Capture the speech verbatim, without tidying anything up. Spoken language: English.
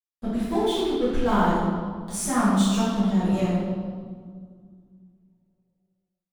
But before she could reply, a sound struck on her ear.